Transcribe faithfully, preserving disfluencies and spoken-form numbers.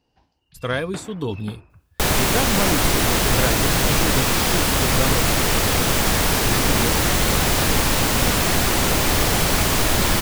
Устраивайся удобнее. Итак, боюсь,